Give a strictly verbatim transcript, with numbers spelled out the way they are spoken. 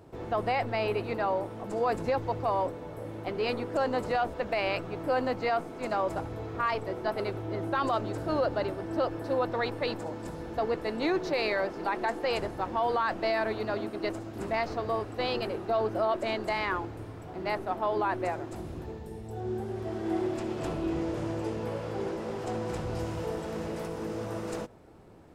So that made it, you know, more difficult. And then you couldn't adjust the back. You couldn't adjust, you know, the height and stuff. And, it, and some of them you could, but it would took two or three people. So with the new chairs, like I said, it's a whole lot better. You know, you can just mesh a little thing and it goes up and down. And that's a whole lot better.